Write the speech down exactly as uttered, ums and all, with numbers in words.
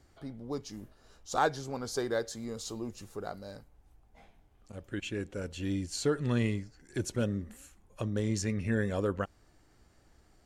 people with you. So I just want to say that to you and salute you for that, man. I appreciate that, G. Certainly, it's been amazing hearing other Browns